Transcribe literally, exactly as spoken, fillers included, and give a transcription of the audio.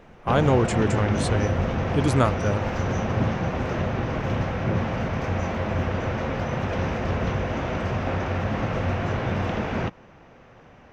I know what you were trying to say. It is not that.